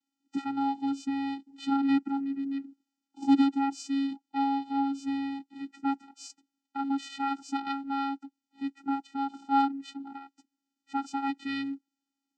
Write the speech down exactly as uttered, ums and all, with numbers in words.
جنازه جانبانی خود درسی آغاز حکمت است، اما شخص احمد حکمت را خوار می شمارد. شخص حکیم